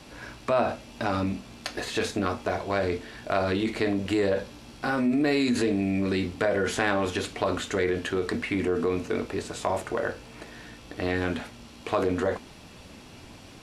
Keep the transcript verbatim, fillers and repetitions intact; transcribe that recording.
but um, it's just not that way. Uh, you can get amazingly better sounds just plugged straight into a computer going through a piece of software and plug in direct